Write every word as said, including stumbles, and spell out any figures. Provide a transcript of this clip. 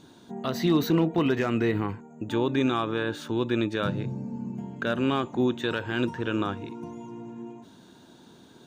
ਅਸੀਂ ਉਸ ਨੂੰ ਭੁੱਲ ਜਾਂਦੇ ਹਾਂ ਜੋ ਦਿਨ ਆਵੇ ਸੋ ਦਿਨ ਜਾਹੇ, ਕਰਨਾ ਕੂਚ ਰਹਿਣ ਥਿਰ ਨਾਹੀ।